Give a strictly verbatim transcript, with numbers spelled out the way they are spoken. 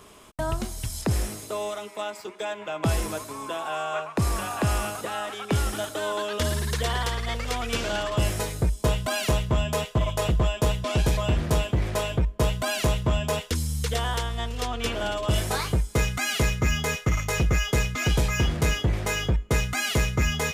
Orang pasukan damai Madura, jadi minta tolong jangan ngoni lawan. Jangan ngoni lawan.